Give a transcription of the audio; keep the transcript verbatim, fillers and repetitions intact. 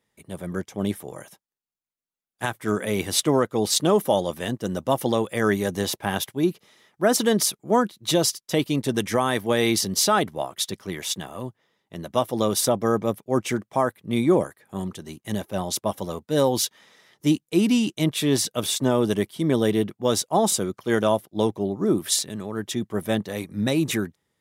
November twenty-fourth. After a historical snowfall event in the Buffalo area this past week, residents weren't just taking to the driveways and sidewalks to clear snow. In the Buffalo suburb of Orchard Park, New York, home to the N F L's Buffalo Bills, the eighty inches of snow that accumulated was also cleared off local roofs in order to prevent a major